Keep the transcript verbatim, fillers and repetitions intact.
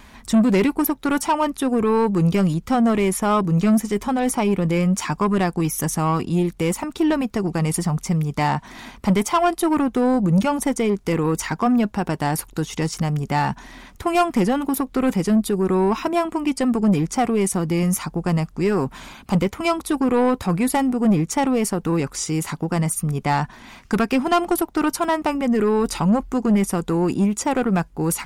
중부 내륙고속도로 창원 쪽으로 문경 이 터널에서 문경수제 터널 사이로는 작업을 하고 있어서 이 일대 삼 킬로미터 구간에서 정체입니다. 반대 창원 쪽으로도 문경세제 일대로 작업 여파받아 속도 줄여 지납니다. 통영 대전고속도로 대전 쪽으로 함양분기점 부근 일 차로에서는 사고가 났고요. 반대 통영 쪽으로 덕유산 부근 일 차로에서도 역시 사고가 났습니다. 그 밖에 호남고속도로 천안 방면으로 정읍 부근에서도 일 차로를 막고